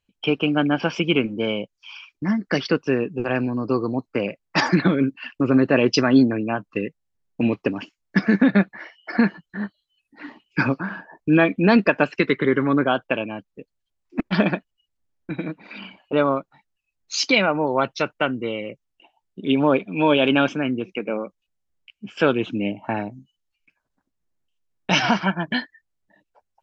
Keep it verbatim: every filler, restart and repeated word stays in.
経験がなさすぎるんで、なんか一つドラえもんの道具持って、あの、臨めたら一番いいのになって思ってます。そうな、なんか助けてくれるものがあったらなって。でも、試験はもう終わっちゃったんで、もう、もうやり直せないんですけど、そうですね、はい。